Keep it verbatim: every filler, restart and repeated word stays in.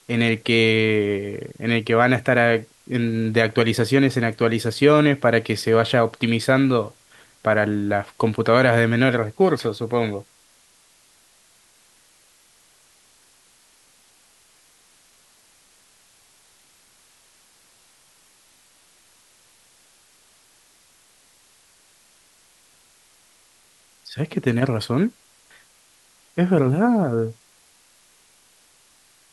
en el que, en el que van a estar a- en- de actualizaciones en actualizaciones para que se vaya optimizando para las computadoras de menores recursos, supongo. ¿Sabes que tenés razón? Es verdad.